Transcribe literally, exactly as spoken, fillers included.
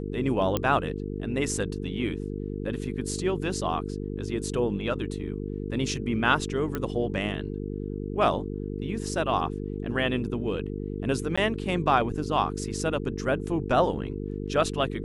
They knew all about it, and they said to the youth that if he could steal this ox as he had stolen the other two, then he should be master over the whole band. Well, the youth set off and ran into the wood, and as the man came by with his ox, he set up a dreadful bellowing, just like a